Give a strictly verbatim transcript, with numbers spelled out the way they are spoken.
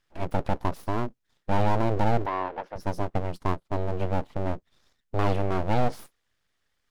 a interpretação. E aí eu lembrei da, da sensação que a gente estava falando de ver o filme mais de uma vez.